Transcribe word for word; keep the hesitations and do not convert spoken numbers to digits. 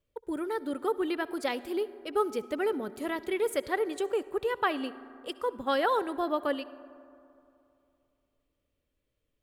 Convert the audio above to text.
ମୁଁ ପୁରୁଣା ଦୁର୍ଗ ବୁଲିବାକୁ ଯାଇଥିଲି ଏବଂ ଯେତେବେଳେ ମଧ୍ୟରାତ୍ରିରେ ସେଠାରେ ନିଜକୁ ଏକୁଟିଆ ପାଇଲି, ଏକ ଭୟ ଅନୁଭବ କଲି।